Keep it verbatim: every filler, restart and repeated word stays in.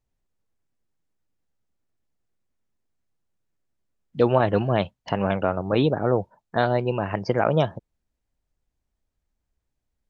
Đúng rồi, đúng rồi, Thành hoàn toàn đồng ý với Bảo luôn. Ờ, nhưng mà Thành xin lỗi nha.